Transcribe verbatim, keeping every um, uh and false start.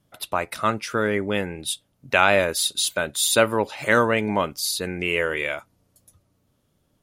Swept by contrary winds, Dias spent several harrowing months in the area.